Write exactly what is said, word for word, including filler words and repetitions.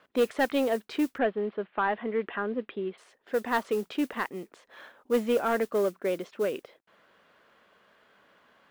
The accepting of two presents of five hundred pounds apiece for passing two patents was the article of greatest weight.